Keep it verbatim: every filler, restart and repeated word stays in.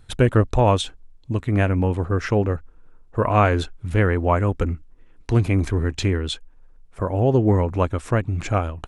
Specker paused, looking at him over her shoulder, her eyes very wide open, blinking through her tears, for all the world like a frightened child.